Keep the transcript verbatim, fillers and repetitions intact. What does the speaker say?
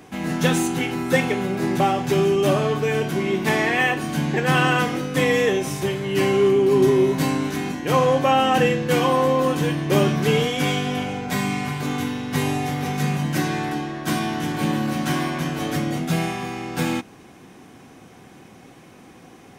Just keep thinking about the love that we had, and I'm missing you. Nobody knows it but me.